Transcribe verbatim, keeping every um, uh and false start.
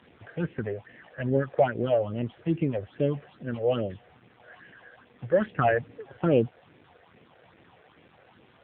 simplicity and work quite well, and I'm speaking of soaps and oils. The first type, soap,